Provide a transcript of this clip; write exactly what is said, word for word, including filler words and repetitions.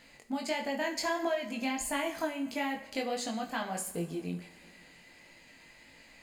مجددا چند بار دیگر سعی خواهیم کرد که با شما تماس بگیریم.